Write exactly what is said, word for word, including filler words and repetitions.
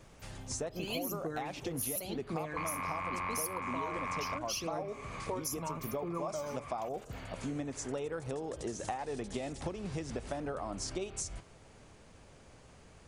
Second quarter, Ashton Jecky, the Copperman Conference Player of the Year, going to take the hard foul. He gets it to go plus the foul. A few minutes later, Hill is at it again, putting his defender on skates.